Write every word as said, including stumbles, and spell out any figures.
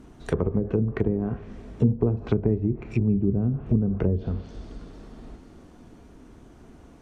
que permeten crear un pla estratègic i millorar una empresa.